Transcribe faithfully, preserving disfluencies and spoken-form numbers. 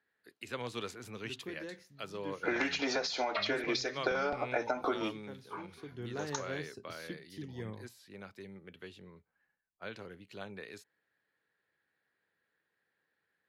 ich sag mal so, das ist ein Richtwert. Also, l'utilisation actuelle du secteur gucken, est inconnue. Ähm, wie das bei, bei jedem Hund ist, je nachdem, mit welchem Alter oder wie klein der ist.